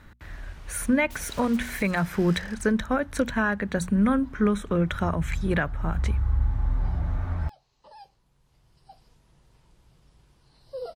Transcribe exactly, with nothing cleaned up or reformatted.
Snacks und Fingerfood sind heutzutage das Nonplusultra auf jeder Party.